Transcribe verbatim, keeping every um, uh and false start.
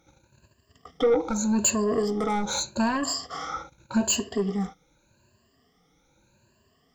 Кто озвучил из Brawl Stars а четыре?